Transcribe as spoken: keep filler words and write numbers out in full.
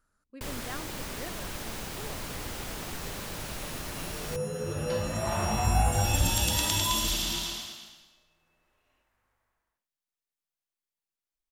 We've been down to the river.